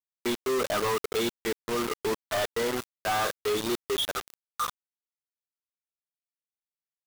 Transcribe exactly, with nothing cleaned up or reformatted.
you about eight people who attend the daily session.